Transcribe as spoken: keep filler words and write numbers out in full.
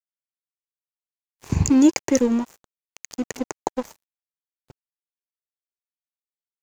ник перумов и перепелков